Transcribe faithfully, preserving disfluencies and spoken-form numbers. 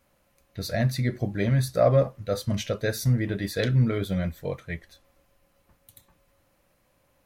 Das einzige Problem ist aber, dass man stattdessen wieder dieselben Lösungen vorträgt.